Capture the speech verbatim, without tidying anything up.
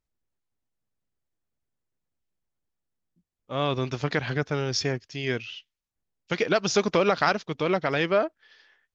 اه، ده انت فاكر حاجات انا ناسيها كتير. فاكر، لا بس انا كنت اقول لك، عارف كنت اقول لك على ايه بقى؟